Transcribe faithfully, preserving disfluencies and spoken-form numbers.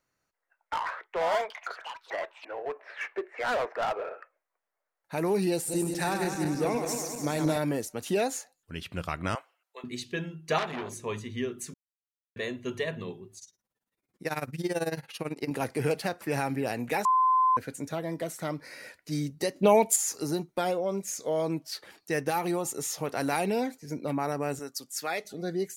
Achtung, Death Note Spezialausgabe. Hallo, hier ist sieben Tage, sieben Songs. Mein Name ist Matthias. Und ich bin Ragnar. Und ich bin Darius, heute hier zu der Band The Dead Notes. Ja, wie ihr schon eben gerade gehört habt, wir haben wieder einen Gast, vierzehn Tage einen Gast haben. Die Dead Notes sind bei uns und der Darius ist heute alleine. Die sind normalerweise zu zweit unterwegs.